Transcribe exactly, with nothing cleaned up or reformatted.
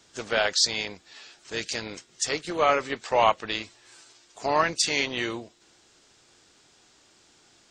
the vaccine, they can take you out of your property, quarantine you,